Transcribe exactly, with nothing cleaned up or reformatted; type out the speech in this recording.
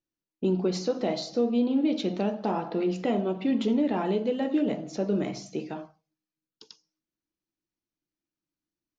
In questo testo viene invece trattato il tema più generale della violenza domestica.